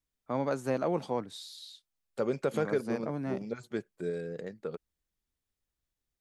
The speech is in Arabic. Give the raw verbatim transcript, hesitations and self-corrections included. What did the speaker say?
هو ما بقى زي الاول خالص. طب انت ما بقى فاكر زي بم- الاول نهائي. بمناسبة آه، انت